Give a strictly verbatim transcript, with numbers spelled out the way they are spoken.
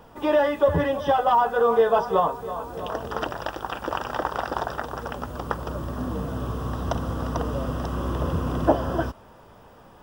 की रही तो फिर इंशाअल्लाह हाजिर होंगे। वस्सलाम।